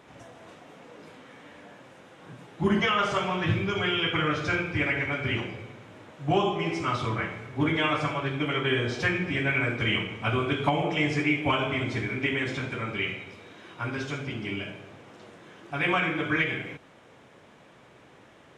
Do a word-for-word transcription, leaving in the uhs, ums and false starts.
குருஞான சம்பந்த ஹிந்து மேல்நிலைப்பள்ளியோட ஸ்ட்ரென்த் எனக்கு என்ன தெரியும்? போத் மீன்ஸ் நான் சொல்றேன். குருஞான சம்பந்த ஹிந்து மேல்நிலைப்பள்ளியோட ஸ்ட்ரென்த் என்னன்னு எனக்கு தெரியும். அது வந்து கவுண்ட்லையும் சரி குவாலிட்டியும் சரி ரெண்டுமே ஸ்ட்ரென்த் என்ன தெரியும். அந்த ஸ்ட்ரென்த் இங்க இல்லை. அதே மாதிரி இந்த பிள்ளைகள்